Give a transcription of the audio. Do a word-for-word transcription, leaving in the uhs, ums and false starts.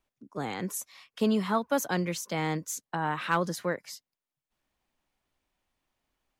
glance, can you help us understand uh, how this works?